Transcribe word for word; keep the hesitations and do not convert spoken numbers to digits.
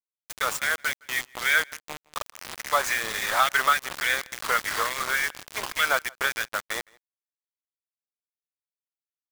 Sai perché il governo quasi apre mais emprego para milhões, tem que mandar de empresa também.